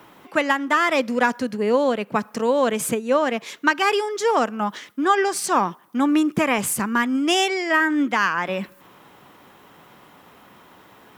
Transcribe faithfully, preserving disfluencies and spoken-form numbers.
Quell'andare è durato due ore, quattro ore, sei ore, magari un giorno, non lo so, non mi interessa, ma nell'andare